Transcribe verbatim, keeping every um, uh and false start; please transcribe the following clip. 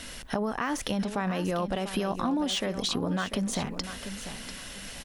I will ask Aunt to fry my yo, but I feel almost sure that she will not consent.